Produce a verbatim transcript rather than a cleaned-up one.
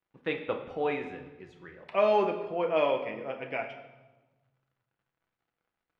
think the poison is real. Oh, the po- Oh, okay. I, I gotcha.